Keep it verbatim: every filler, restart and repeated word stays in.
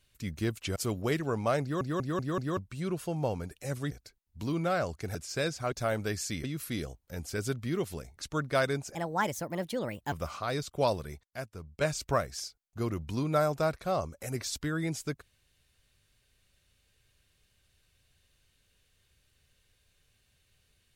You give just a way to remind your your your your your beautiful moment every night. Blue Nile can it says how time they see you feel and says it beautifully. Expert guidance and a wide assortment of jewelry of the highest quality at the best price. Go to Blue Nile dot com and experience the